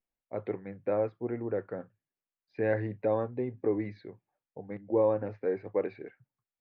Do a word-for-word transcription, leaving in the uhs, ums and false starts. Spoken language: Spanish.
atormentadas por el huracán, se agitaban de improviso o menguaban hasta desaparecer.